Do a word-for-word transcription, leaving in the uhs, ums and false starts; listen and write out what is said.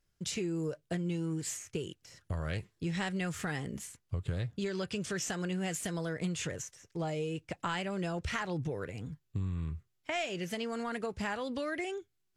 to a new state. All right. You have no friends. Okay. You're looking for someone who has similar interests, like, I don't know, paddle boarding. Mm. Hey, does anyone want to go paddle boarding?